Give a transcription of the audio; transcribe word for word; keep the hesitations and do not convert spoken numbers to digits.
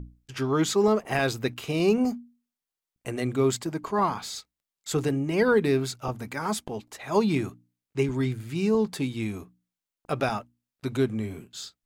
Jerusalem as the king, and then goes to the cross. So the narratives of the gospel tell you, they reveal to you about the good news.